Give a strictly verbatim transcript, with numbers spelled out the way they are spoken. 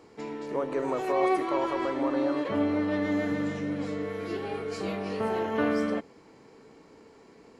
You want to give him a frosty paw from like one a m